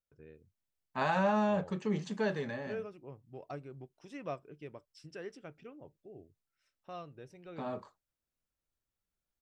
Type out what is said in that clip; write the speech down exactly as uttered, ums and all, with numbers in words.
돼. 아, 그 어. 좀 일찍 가야 되네. 그래가지고 어, 뭐, 아 이게 뭐 굳이 막 이렇게 막 진짜 일찍 갈 필요는 없고 한 내 생각에는 아, 그-